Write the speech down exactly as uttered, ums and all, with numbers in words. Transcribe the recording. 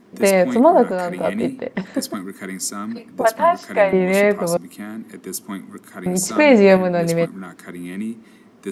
で、つまなくなったって言って。まあ確かにね、いちページ読むのにめっちゃ